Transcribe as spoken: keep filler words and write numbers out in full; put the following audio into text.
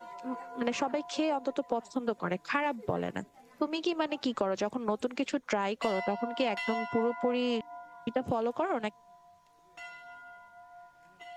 উম, মানে সবাই খেয়ে অন্তত পছন্দ করে, খারাপ বলে না। তুমি কি মানে কি করো যখন নতুন কিছু ট্রাই করো, তখন কি একদম পুরোপুরি এটা ফলো করো না?